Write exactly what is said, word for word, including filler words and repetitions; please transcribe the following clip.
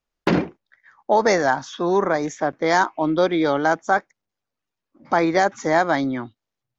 Hobe da zuhurra izatea ondorio latzak pairatzea baino.